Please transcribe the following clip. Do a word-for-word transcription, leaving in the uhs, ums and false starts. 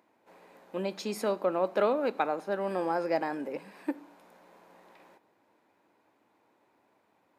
un hechizo con otro y para hacer uno más grande.